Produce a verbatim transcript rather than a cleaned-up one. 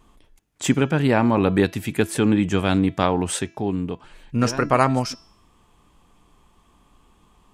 Ci prepariamo alla beatificazione di Giovanni Paolo secondo. Nos preparamos